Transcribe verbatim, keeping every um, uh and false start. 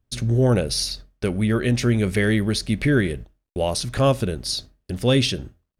warn us that we are entering a very risky period. Loss of confidence, inflation,